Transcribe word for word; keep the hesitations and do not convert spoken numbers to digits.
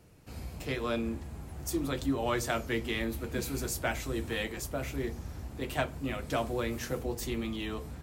Caitlin, it seems like you always have big games, but this was especially big, especially they kept, you know, doubling, triple teaming you.